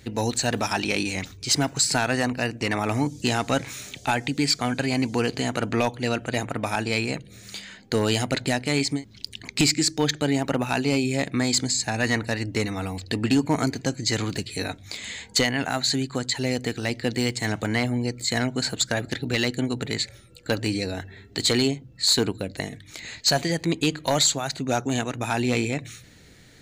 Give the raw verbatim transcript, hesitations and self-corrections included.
बहुत सारे बहाली आई है, जिसमें आपको सारा जानकारी देने वाला हूँ। यहाँ पर आरटीपीएस काउंटर यानी बोले तो यहाँ पर ब्लॉक लेवल पर यहाँ पर बहाली आई है। तो यहाँ पर क्या क्या है, इसमें किस किस पोस्ट पर यहाँ पर बहाली आई है, मैं इसमें सारा जानकारी देने वाला हूँ। तो वीडियो को अंत तक जरूर देखिएगा। चैनल आप सभी को अच्छा लगे तो एक लाइक कर दीजिएगा। चैनल पर नए होंगे तो चैनल को सब्सक्राइब करके बेल आइकन को प्रेस कर दीजिएगा। तो चलिए शुरू करते हैं। साथ ही साथ में एक और स्वास्थ्य विभाग में यहाँ पर बहाली आई है।